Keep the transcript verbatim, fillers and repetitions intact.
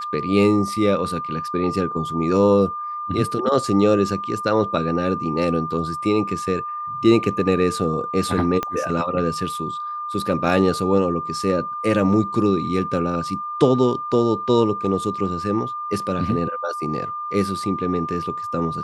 experiencia, o sea, que la experiencia del consumidor. Y Ujú. esto no, señores, aquí estamos para ganar dinero, entonces tienen que ser, tienen que tener eso, eso en Ajá, sí, mente a sí. la hora de hacer sus, sus campañas o bueno, lo que sea. Era muy crudo y él te hablaba así, todo, todo, todo lo que nosotros hacemos es para Ujú. generar más dinero. Eso simplemente es lo que estamos haciendo.